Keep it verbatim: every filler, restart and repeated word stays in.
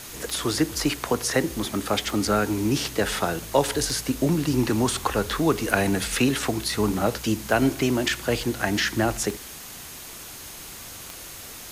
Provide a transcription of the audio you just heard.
zu siebzig Prozent, muss man fast schon sagen, nicht der Fall. Oft ist es die umliegende Muskulatur, die eine Fehlfunktion hat, die dann dementsprechend einen Schmerz